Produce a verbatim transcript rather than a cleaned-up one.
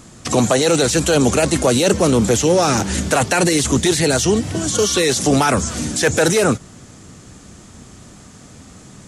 Compañeros del Centro Democrático ayer, cuando empezó a tratar de discutirse el asunto, esos se esfumaron, se perdieron.